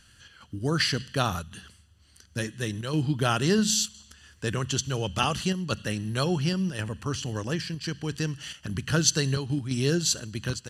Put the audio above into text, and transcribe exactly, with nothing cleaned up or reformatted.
worship God. They, they know who God is. They don't just know about him, but they know him. They have a personal relationship with him. And because they know who he is and because they